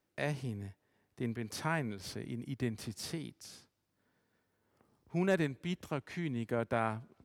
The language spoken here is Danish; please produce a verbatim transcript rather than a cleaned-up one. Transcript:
af hende. Det er en betegnelse, en identitet. Hun er den bitre kyniker, der